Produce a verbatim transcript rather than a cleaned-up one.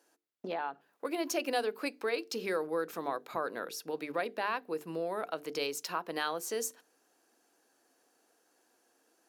Yeah. We're going to take another quick break to hear a word from our partners. We'll be right back with more of the day's top analysis